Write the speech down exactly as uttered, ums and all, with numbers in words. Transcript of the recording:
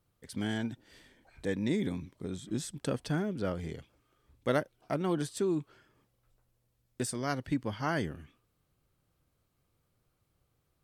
man, that need them because it's some tough times out here. But I, I noticed too, it's a lot of people hiring.